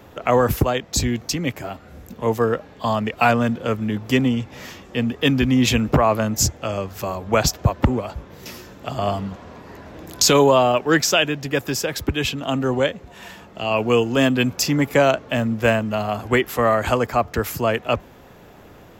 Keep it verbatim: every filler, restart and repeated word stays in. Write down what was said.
our flight to Timika over on the island of New Guinea in the Indonesian province of uh, West Papua. Um, so uh, we're excited to get this expedition underway. Uh, we'll land in Timika and then uh, wait for our helicopter flight up